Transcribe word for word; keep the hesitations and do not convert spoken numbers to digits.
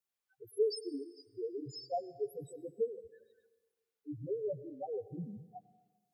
The first thing is there is some difference of opinion. It may not be my opinion,